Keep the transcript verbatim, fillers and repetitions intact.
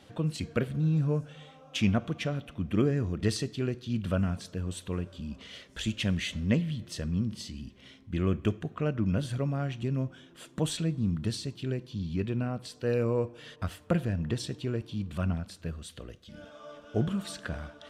v konci prvního či na počátku druhého desetiletí dvanáctého století, přičemž nejvíce mincí bylo do pokladu nashromážděno v posledním desetiletí jedenáctého a v prvém desetiletí dvanáctého století. Obrovská